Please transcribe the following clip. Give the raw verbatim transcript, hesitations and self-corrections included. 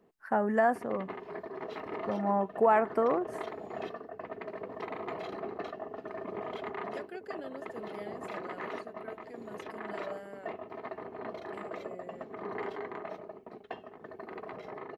Jaulas o como cuartos. Yo creo que no nos tendrían encerrados, yo creo que más que nada, eh,